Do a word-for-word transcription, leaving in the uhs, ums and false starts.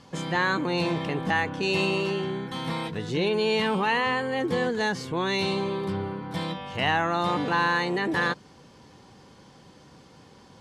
Down in Kentucky, Virginia, where they do the swing, Carolina now.